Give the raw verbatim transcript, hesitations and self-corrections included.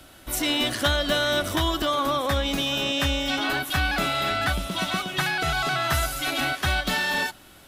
تی خلا خداینی